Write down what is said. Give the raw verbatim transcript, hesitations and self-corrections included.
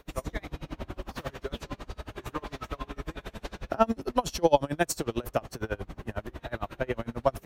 Um, I'm not sure. I mean, let's sort of lift up to the, you know, the M R P. I mean, the one thing